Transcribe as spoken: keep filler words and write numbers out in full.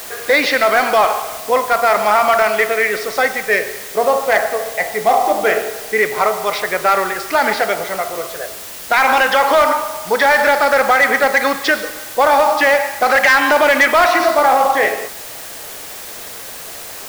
তেইশে নভেম্বর কলকাতার মহামডার্ন লিটারেরি সোসাইটিতে প্রদত্ত একটি বক্তব্যে তিনি ভারতবর্ষকে দারুল ইসলাম হিসাবে ঘোষণা করেছিলেন। তার মানে যখন মুজাহিদরা তাদের বাড়ি ভিটা থেকে উচ্ছেদ করা হচ্ছে, তাদেরকে আন্দামানে নির্বাসিত করা হচ্ছে,